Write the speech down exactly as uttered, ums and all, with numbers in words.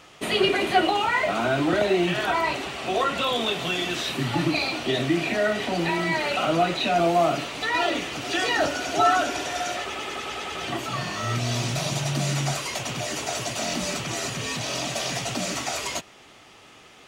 See me bring some boards? I'm ready. All right. Boards only, please. Okay. Yeah, be careful, dude. Right. I like Chad a lot. Three, two, one.